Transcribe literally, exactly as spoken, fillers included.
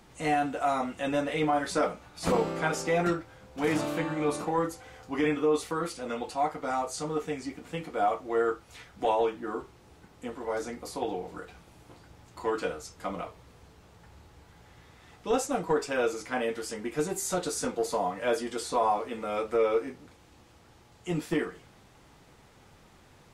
and um, and then the A minor seven. So kind of standard ways of fingering those chords. We'll get into those first, and then we'll talk about some of the things you can think about where while you're improvising a solo over it. Cortez, coming up. The lesson on Cortez is kind of interesting because it's such a simple song, as you just saw in the, the in theory.